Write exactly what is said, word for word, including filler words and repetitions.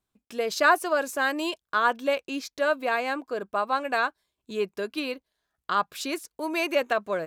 कितलेशाच वर्सांनी आदले इश्ट व्यायाम करपावांगडा येतकीर आपशींच उमेद येता पळय.